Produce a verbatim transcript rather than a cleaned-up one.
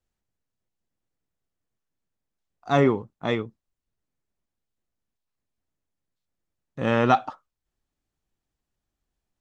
ايوه ايوه. آه لا.